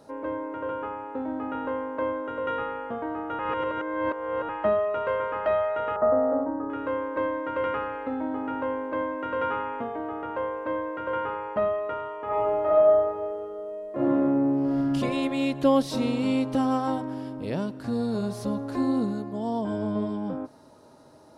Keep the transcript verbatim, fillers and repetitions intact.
君とした約束も